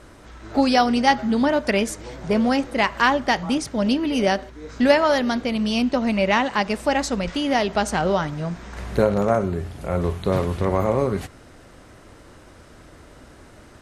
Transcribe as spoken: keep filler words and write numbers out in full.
cuya unidad número tres demuestra alta disponibilidad luego del mantenimiento general a que fuera sometida el pasado año. Trasladarle a los, a los trabajadores